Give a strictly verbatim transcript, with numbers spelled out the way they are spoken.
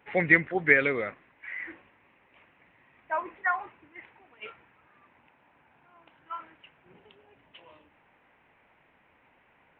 Vom timpul belo agora. Estava a tirar um filme com ele. Não, não, tipo...